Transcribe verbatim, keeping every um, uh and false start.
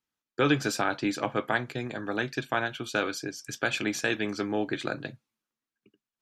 Building societies offer banking and related financial services, especially savings and mortgage lending.